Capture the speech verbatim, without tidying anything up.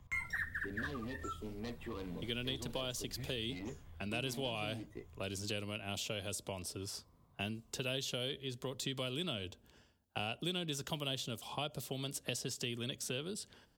You're going to need to buy us X P, and that is why, ladies and gentlemen, our show has sponsors. And today's show is brought to you by Linode. Uh, Linode is a combination of high-performance S S D Linux servers